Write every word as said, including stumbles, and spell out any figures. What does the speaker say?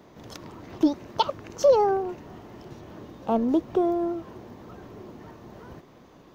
Pikachu and Miku.